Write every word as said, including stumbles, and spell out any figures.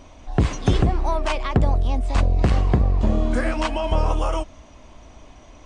Leave him on red, I don't answer. Hey, little mama, I let him.